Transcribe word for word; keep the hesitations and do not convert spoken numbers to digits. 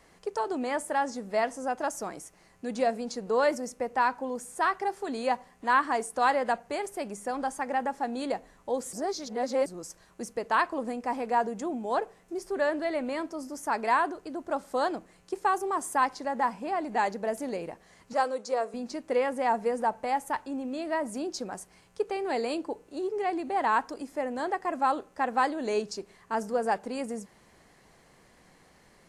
que todo mês traz diversas atrações. No dia vinte e dois, o espetáculo Sacra Folia narra a história da perseguição da Sagrada Família, ou seja, de Jesus. O espetáculo vem carregado de humor, misturando elementos do sagrado e do profano, que faz uma sátira da realidade brasileira. Já no dia vinte e três é a vez da peça Inimigas Íntimas, que tem no elenco Ingra Liberato e Fernanda Carvalho, Carvalho Leite. As duas atrizes